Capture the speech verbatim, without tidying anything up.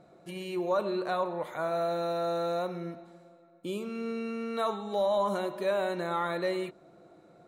والأرحام إن الله كان عليكم